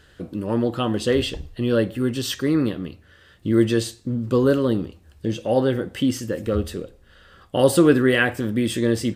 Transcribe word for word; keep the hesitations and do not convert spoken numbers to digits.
normal conversation. And you're like, you were just screaming at me. You were just belittling me. There's all different pieces that go to it. Also with reactive abuse, you're going to see